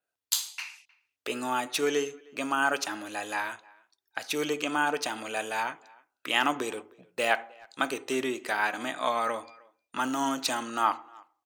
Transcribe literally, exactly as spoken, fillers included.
Pingo acholi gimaro camo lala, acholi gimaro camo lala pien obedo dek ma kitedo i kare me oro ma nongo cam nok.